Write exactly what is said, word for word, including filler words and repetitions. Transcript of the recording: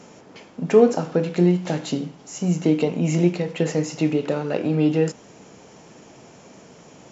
Drones are particularly touchy, since they can easily capture sensitive data like images